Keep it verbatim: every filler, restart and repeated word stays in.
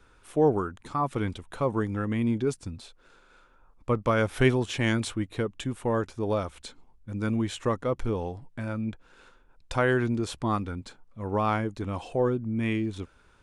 forward, confident of covering the remaining distance. But by a fatal chance we kept too far to the left, and then we struck uphill, and, tired and despondent, arrived in a horrid maze of